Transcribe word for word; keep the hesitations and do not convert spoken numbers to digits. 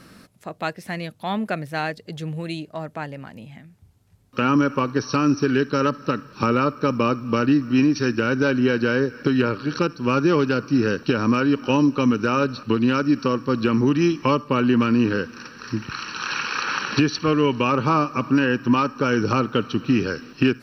पाकिस्तानी कौम का मिजाज जमहूरी और पार्लिमानी है। क़याम पाकिस्तान से लेकर अब तक हालात का बारीक बीनी से जायजा लिया जाए तो यह हकीकत वाज़ेह हो जाती है कि हमारी कौम का मिजाज बुनियादी तौर पर जमहूरी और पार्लिमानी है, जिस पर वो बारहा अपने एतमाद का इजहार कर चुकी है। ये